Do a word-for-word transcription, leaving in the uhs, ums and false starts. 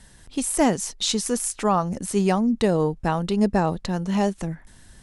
He says she's as strong as a young doe bounding about on the heather.